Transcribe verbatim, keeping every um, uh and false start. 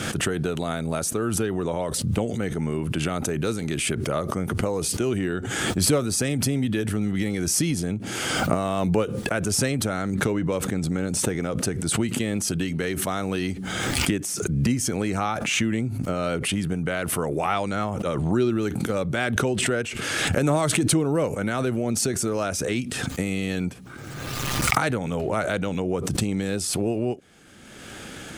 the trade deadline last Thursday where the Hawks don't make a move. DeJounte doesn't get shipped out. Clint Capella is still here. You still have the same team you did from the beginning of the season. Um, but at the same time, Kobe Buffkin's minutes take an uptick this weekend. Saddiq Bey finally gets decently hot shooting. Uh, he's been bad for a while now. A really, really uh, bad cold stretch. And the Hawks get two in a row. And now they've won six of their last eight. And I don't know. I, I don't know what the team is. We'll, we'll